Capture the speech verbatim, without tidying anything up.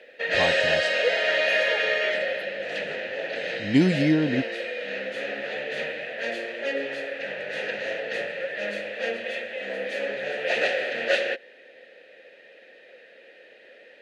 podcast. New year, new...